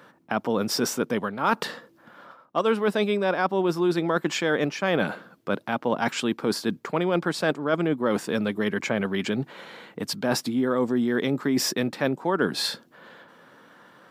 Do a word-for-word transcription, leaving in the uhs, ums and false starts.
Apple insists that they were not. Others were thinking that Apple was losing market share in China, but Apple actually posted twenty-one percent revenue growth in the Greater China region, its best year-over-year increase in ten quarters.